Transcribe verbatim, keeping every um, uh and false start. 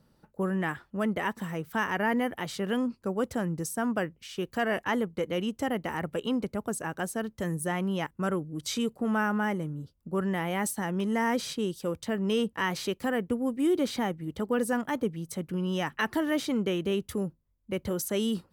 Gurna, wanda aka haifa a ranar ashirin ga watan Disambar shekarar alif ɗari tara da arba'in da takwas a ƙasar Tanzania, marubuci kuma malami. Gurna ya sami lashe kyautar ne a shekarar dubu biyu da sha biyu ta Gwarzon Adabi ta Duniya akan rashin daidaito da tausayi